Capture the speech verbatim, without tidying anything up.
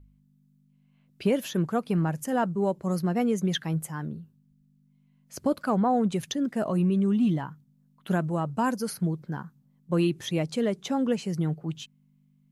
Pierwszym krokiem Marcela było porozmawianie z mieszkańcami. Spotkał małą dziewczynkę o imieniu Lila, która była bardzo smutna, bo jej przyjaciele ciągle się z nią kłócili.